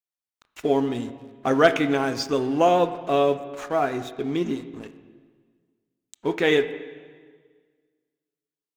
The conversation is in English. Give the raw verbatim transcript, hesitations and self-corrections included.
for me. I recognize the love of Christ immediately. Okay, it